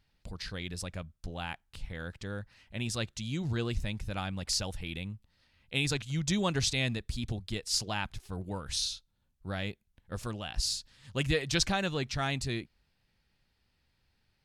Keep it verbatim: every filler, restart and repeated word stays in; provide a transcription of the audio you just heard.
portrayed as like a black character, and he's like, do you really think that I'm like self-hating? And he's like, you do understand that people get slapped for worse, right? Or for less. Like, just kind of like trying to